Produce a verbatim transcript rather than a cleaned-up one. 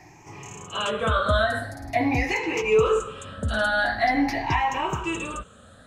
uh, dramas and music videos, uh, and I love to do